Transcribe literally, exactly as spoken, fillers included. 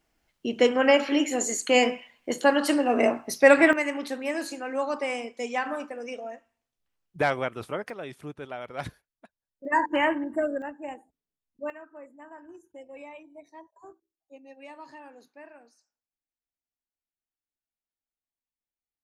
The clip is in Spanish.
Y tengo Netflix, así es que esta noche me lo veo. Espero que no me dé mucho miedo, si no luego te, te llamo y te lo digo, ¿eh? De acuerdo, espero que lo disfrutes, la verdad. Gracias, muchas gracias. Bueno, pues nada, Luis, te voy a ir dejando que me voy a bajar a los perros.